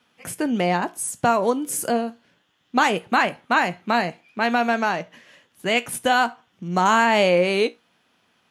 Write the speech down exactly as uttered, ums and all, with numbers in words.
sechsten März bei uns, äh, Mai, Mai, Mai, Mai, Mai, Mai, Mai, Mai, sechster Mai